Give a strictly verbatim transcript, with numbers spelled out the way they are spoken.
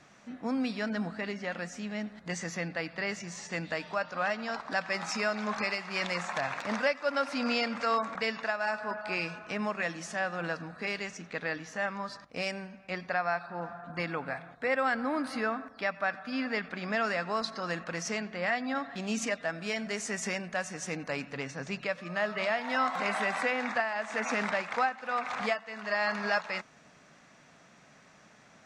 Un millón de mujeres ya reciben de sesenta y tres y sesenta y cuatro años la pensión Mujeres Bienestar. En reconocimiento del trabajo que hemos realizado las mujeres y que realizamos en el trabajo del hogar. Pero anuncio que a partir del primero de agosto del presente año inicia también de sesenta a sesenta y tres. Así que a final de año de sesenta a sesenta y cuatro ya tendrán la pensión.